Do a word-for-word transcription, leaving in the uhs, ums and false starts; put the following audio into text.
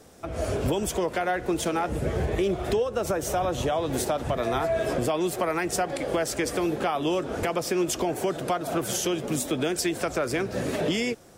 Vamos colocar ar-condicionado em todas as salas de aula do Estado do Paraná. Os alunos do Paraná, a gente sabe que com essa questão do calor acaba sendo um desconforto para os professores e para os estudantes, a gente está trazendo. E